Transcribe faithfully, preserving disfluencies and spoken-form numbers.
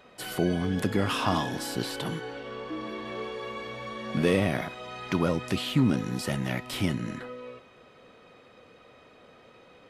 formed the Gerhal system. There dwelt the humans and their kin.